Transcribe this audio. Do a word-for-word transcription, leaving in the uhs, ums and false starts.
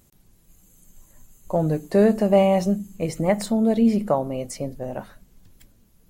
Kondukteur te wêzen is net sûnder risiko mear tsjintwurdich.